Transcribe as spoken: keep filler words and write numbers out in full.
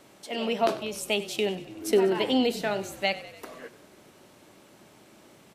And we hope you stay tuned to the English songs that